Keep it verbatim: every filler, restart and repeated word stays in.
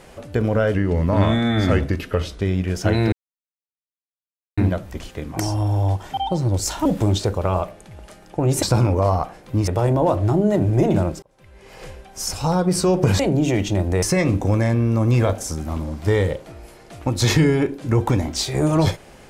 ってもらえるような最適化しているサイトになってきています。ああ、さんさんオープンしてからこのにせんしたのがバイマは何年目になるんですか？サービスオープンしてにせんにじゅういちねんでにせんごねんのにがつなのでもうじゅうろくねん。じゅうろく